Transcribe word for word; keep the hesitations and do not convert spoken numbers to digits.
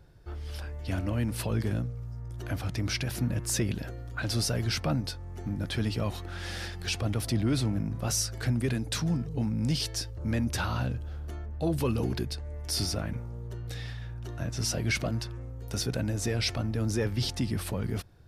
ja, neuen Folge einfach dem Steffen erzähle. Also sei gespannt und natürlich auch gespannt auf die Lösungen. Was können wir denn tun, um nicht mental overloaded zu sein? Also sei gespannt. Das wird eine sehr spannende und sehr wichtige Folge.